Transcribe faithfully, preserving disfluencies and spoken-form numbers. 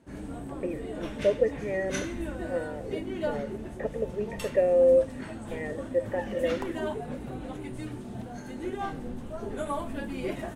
I spoke with him uh, a couple of weeks ago and just got to know him.